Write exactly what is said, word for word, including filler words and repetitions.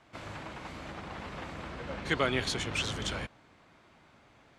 Chyba nie chcę się przyzwyczaić.